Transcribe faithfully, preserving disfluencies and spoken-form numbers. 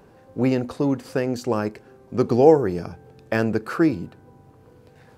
we include things like the Gloria and the Creed.